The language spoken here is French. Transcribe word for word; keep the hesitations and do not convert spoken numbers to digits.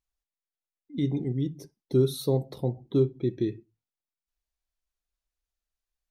in huit deux cent trente-deux pp.